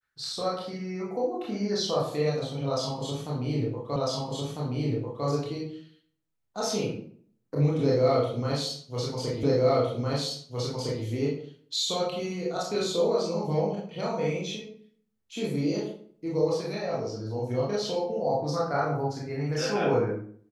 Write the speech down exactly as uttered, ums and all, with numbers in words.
Só que como que isso afeta a sua relação com a sua família? Por cau relação com a sua família, por causa que, assim, é muito legal e tudo mais, você consegue legal e tudo mais, você consegue ver, só que as pessoas não vão realmente te ver igual você vê elas, eles vão ver uma pessoa com óculos na cara, não vão conseguir nem ver seu olho.